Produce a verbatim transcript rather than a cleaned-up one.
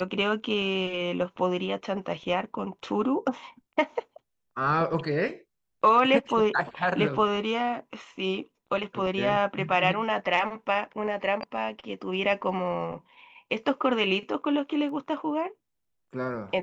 yo creo que los podría chantajear con churu Ah, ok. o les, pod- les Sacarlo. podría, sí, o les Ok. podría preparar una trampa, una trampa que tuviera como estos cordelitos con los que les gusta jugar. Claro.